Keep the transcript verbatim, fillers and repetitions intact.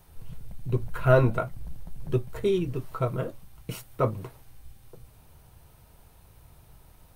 दुःखांत दुःख ही दुःख में स्तब्ध